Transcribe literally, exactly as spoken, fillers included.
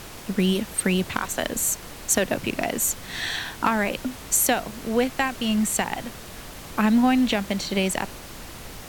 three free passes. So dope, you guys. All right. So with that being said, I'm going to jump into today's episode.